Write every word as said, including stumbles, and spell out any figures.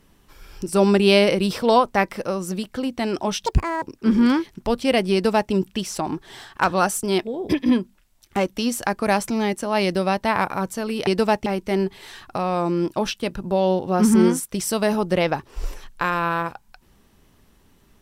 zomrie rýchlo, tak zvykli ten oštep uh-huh. potierať jedovatým tisom. A vlastne... Uh. Aj tis ako rastlina je celá jedovatá a, a celý jedovatý aj ten um, oštep bol vlastne mm-hmm. z tisového dreva. A